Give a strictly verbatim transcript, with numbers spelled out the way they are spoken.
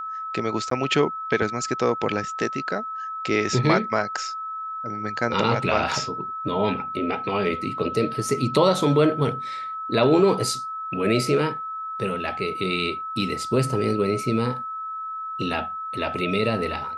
que me gusta mucho, pero es más que todo por la estética, que es Mad Ujú. Max. A mí me encanta Ah, Mad Max. claro. No, ma- y, ma- no, y, y contem- ese- y todas son buenas. Bueno, la uno es buenísima, pero la que... eh, y después también es buenísima la, la primera de la,